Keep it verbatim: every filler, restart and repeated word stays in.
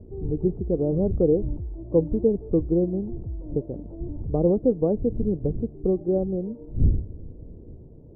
নির্দেশিকা ব্যবহার করে কম্পিউটার প্রোগ্রামিং শেখেন। বারো বছর বয়সে তিনি বেসিক প্রোগ্রামিং